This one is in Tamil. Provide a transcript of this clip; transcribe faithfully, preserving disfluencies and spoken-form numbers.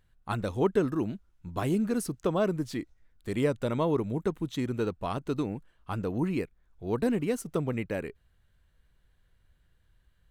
அந்த ஹோட்டல் ரூம் பயங்கர சுத்தமா இருந்துச்சு. தெரியாத்தனமா ஒரு மூட்டை பூச்சி இருந்தத பாத்ததும் அந்த ஊழியர் உடனடியா சுத்தம் பண்ணிட்டாரு.